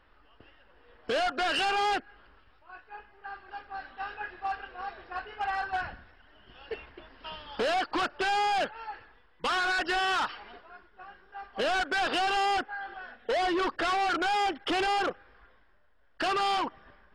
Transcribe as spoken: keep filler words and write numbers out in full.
बेगैरत ए कुत्ते बाहर आ जा ए बेगैरत ए you coward man killer come out